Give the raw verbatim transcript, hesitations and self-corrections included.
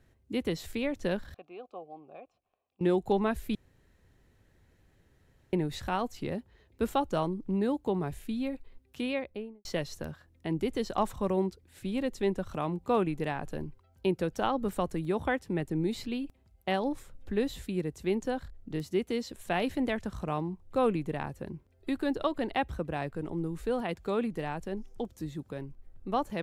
Dit is veertig gedeeld door honderd, nul komma vier. In uw schaaltje bevat dan nul komma vier keer eenenzestig en dit is afgerond vierentwintig gram koolhydraten. In totaal bevat de yoghurt met de muesli elf plus vierentwintig, dus dit is vijfendertig gram koolhydraten. U kunt ook een app gebruiken om de hoeveelheid koolhydraten op te zoeken. Wat heb